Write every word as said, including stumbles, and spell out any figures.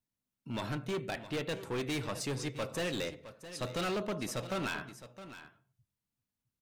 ମହାନ୍ତି ବାଟିଆଟା ଥୋଇ ଦେଇ ହସି ହସି ପଚାରିଲେ, ସତ ନା ଲୋ ପଦୀ, ସତ ନା?